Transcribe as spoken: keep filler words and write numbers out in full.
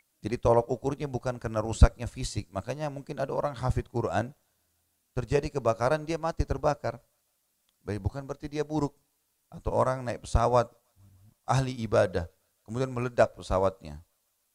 Jadi tolak ukurnya bukan karena rusaknya fisik. Makanya mungkin ada orang hafid Quran, terjadi kebakaran dia mati terbakar. Baik, bukan berarti dia buruk. Atau orang naik pesawat ahli ibadah, kemudian meledak pesawatnya.